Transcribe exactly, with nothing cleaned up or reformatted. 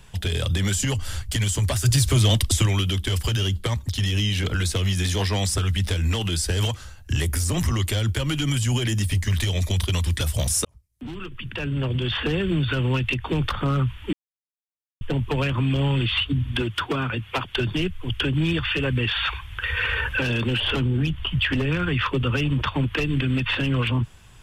Des mesures qui ne sont pas satisfaisantes, selon le docteur Frédéric Pain, qui dirige le service des urgences à l'hôpital Nord-de-Sèvres. L'exemple local permet de mesurer les difficultés rencontrées dans toute la France. Nous, l'hôpital Nord-de-Sèvres, nous avons été contraints temporairement les sites de Thouars et de Parthenay pour tenir fait la baisse. Euh, nous sommes huit titulaires, il faudrait une trentaine de médecins urgents.